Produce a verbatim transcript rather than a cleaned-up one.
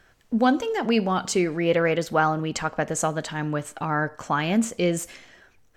One thing that we want to reiterate as well, and we talk about this all the time with our clients, is